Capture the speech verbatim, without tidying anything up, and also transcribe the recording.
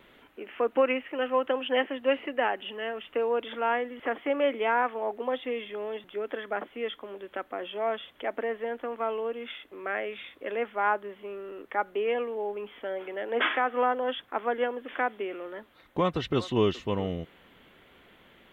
E foi por isso que nós voltamos nessas duas cidades, né? Os teores lá, eles se assemelhavam a algumas regiões de outras bacias, como do Tapajós, que apresentam valores mais elevados em cabelo ou em sangue, né? Nesse caso lá, nós avaliamos o cabelo, né? Quantas pessoas foram